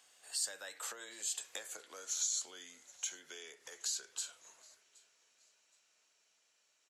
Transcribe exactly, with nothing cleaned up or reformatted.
So they cruised effortlessly to their exit.